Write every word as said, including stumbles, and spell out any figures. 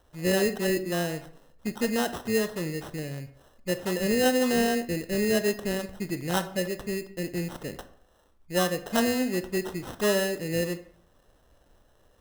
Very great life. She could not steal from this man. But from any other man in any other camp she did not hesitate an instant. That a cunning with which he stared and added